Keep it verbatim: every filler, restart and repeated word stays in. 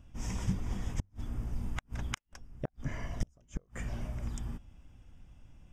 Yeah, that's not choke.